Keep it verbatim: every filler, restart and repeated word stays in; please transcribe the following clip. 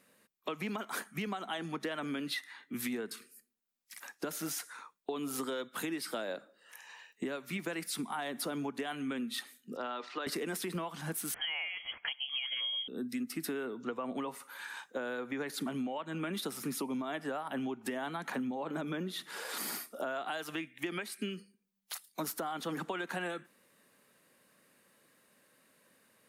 wie man, wie man ein moderner Mönch wird. Das ist unsere Predigtreihe. Ja, wie werde ich zum ein, zu einem modernen Mönch? Äh, vielleicht erinnerst du dich noch, letztes den Titel, da war im Umlauf, äh, wie werde ich zum einem mordenden Mönch? Das ist nicht so gemeint, ja, ein moderner, kein mordender Mönch. Äh, also wir, wir möchten uns da anschauen. Ich habe heute keine